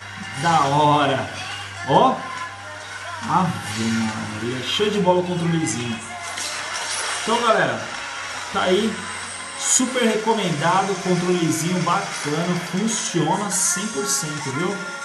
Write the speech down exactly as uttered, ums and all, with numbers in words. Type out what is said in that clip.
Da hora. Ó. Ave Maria. Show de bola o controlezinho. Então, galera, tá aí. Super recomendado. Controlezinho bacana. Funciona cem por cento, viu?